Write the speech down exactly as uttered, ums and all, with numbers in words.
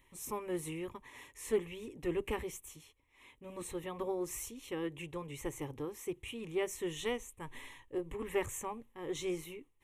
sans mesure, celui de l'Eucharistie. Nous nous souviendrons aussi euh, du don du sacerdoce. Et puis il y a ce geste euh, bouleversant, euh, Jésus